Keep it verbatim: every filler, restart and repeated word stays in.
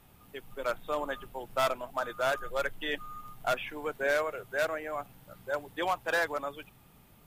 recuperação, né, de voltar à normalidade, agora que a chuva deu, deram aí uma, deu, deu uma trégua nas últimas